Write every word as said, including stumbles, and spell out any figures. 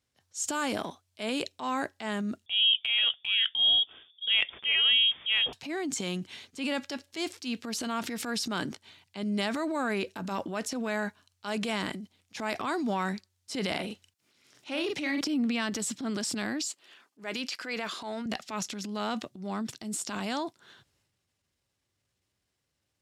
Style, A R M. Parenting to get up to fifty percent off your first month and never worry about what to wear again. Try Armoire today. Hey, Parenting Beyond Discipline listeners. Ready to create a home that fosters love, warmth, and style?